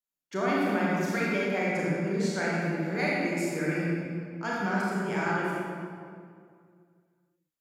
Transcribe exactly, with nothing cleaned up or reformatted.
Drawing from over three decades of administrative and creative experience, I've mastered the art of